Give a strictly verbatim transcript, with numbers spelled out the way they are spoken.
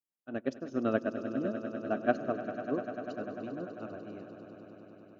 En aquesta zona de Catalunya, la casta del cacador es denomina abadia.